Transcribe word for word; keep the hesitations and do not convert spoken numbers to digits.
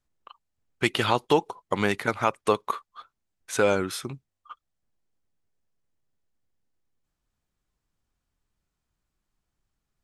Peki hot dog? Amerikan hot dog sever misin?